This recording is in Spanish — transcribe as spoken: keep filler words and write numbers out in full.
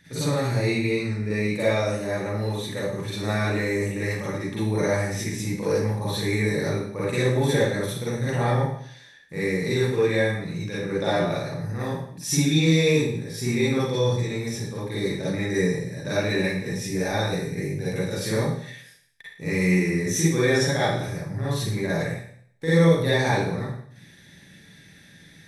Personas ahí bien dedicadas ya a la música, profesionales, leen partituras, es decir, si podemos conseguir al- cualquier música que nosotros queramos, eh, ellos podrían interpretarla, digamos, ¿no? Si bien, si bien no todos tienen ese toque también de darle la intensidad de, de interpretación, eh, sí podrían sacarlas, digamos, ¿no? Similares. Pero ya es algo, ¿no?